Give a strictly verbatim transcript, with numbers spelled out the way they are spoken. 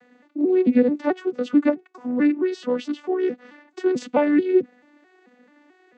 when you get in touch with us, we've got great resources for you to inspire you